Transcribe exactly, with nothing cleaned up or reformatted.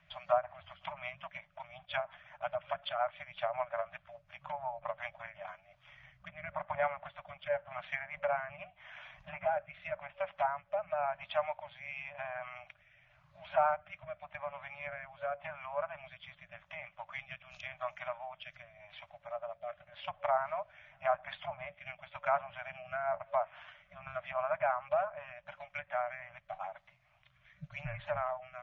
sondare questo strumento che comincia ad affacciarsi, diciamo, al grande pubblico proprio in quegli anni. Quindi noi proponiamo in questo concerto una serie di brani legati sia a questa stampa, ma diciamo così ehm, usati come potevano venire usati allora dai musicisti del tempo, quindi aggiungendo anche la voce che si occuperà della parte del soprano e altri strumenti. Noi in questo caso useremo un'arpa e una viola da gamba eh, per completare le parti. Quindi sarà una